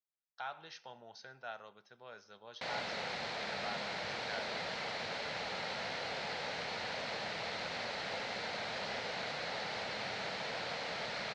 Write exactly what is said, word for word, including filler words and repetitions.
قبلش با محسن در رابطه با ازدواج حرف زدیم، برنامه‌ریزی کردیم.